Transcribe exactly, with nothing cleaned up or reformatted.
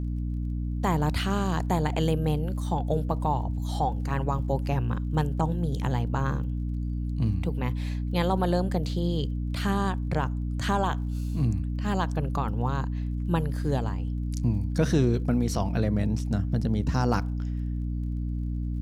แต่ละท่าแต่ละ element ขององค์ประกอบของการวางโปรแกรมอ่ะมันต้องมีอะไรบ้างถูกไหมงั้นเรามาเริ่มกันที่ท่าหลักท่าหลักท่าหลักกันก่อนว่ามันคืออะไรก็คือมันมีสอง element นะมันจะมีท่าหลัก